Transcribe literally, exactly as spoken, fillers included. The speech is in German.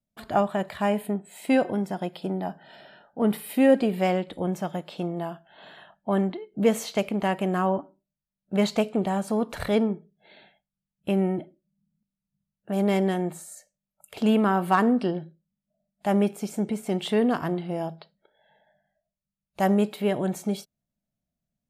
auch ergreifen für unsere Kinder und für die Welt unserer Kinder. Und wir stecken da genau, wir stecken da so drin in, wir nennen es Klimawandel, damit es sich ein bisschen schöner anhört, damit wir uns nicht